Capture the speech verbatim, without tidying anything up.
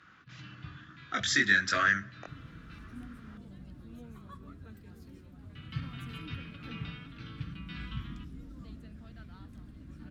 Obsidian time.